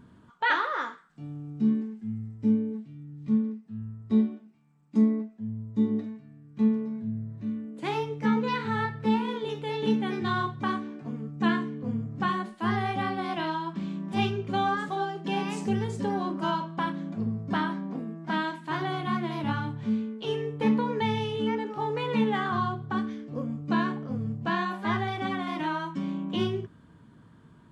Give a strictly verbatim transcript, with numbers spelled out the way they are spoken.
爸。Tänk om jag hade en liten, liten apa. Umpa, umpa, farallera. Tänk vad folket skulle stå och gapa. Umpa, umpa, farallera. Inte på mig, men på min lilla apa. Umpa, umpa, farallera. In